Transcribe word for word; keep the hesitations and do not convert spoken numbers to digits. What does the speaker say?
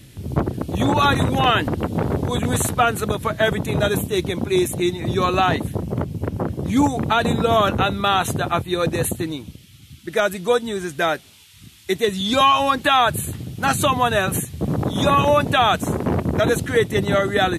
You are the one who is responsible for everything that is taking place in your life. You are the Lord and Master of your destiny. Because the good news is that it is your own thoughts, not someone else, your own thoughts that is creating your reality.